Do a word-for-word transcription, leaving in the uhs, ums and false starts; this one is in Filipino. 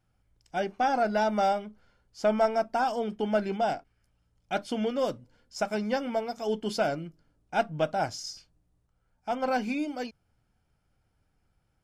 ay para lamang sa mga taong tumalima at sumunod sa kanyang mga kautusan at batas. Ang rahim ay